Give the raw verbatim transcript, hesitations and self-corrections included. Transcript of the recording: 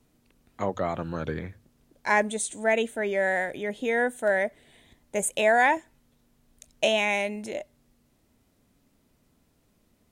Oh God, I'm ready. I'm just ready for your, you're here for this era, and